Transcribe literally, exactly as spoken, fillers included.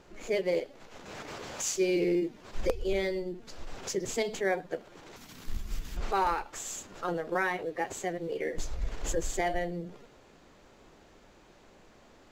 pivot to the end, to the center of the box on the right. We've got seven meters. So seven